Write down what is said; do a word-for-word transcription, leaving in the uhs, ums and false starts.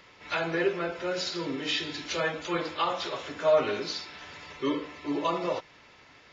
I made it my personal mission to try and point out to Afrikaners who, who on the